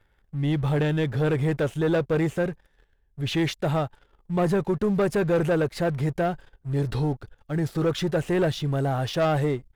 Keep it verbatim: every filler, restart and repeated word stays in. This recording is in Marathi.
मी भाड्याने घर घेत असलेला परिसर, विशेषतः माझ्या कुटुंबाच्या गरजा लक्षात घेता, निर्धोक आणि सुरक्षित असेल अशी मला आशा आहे.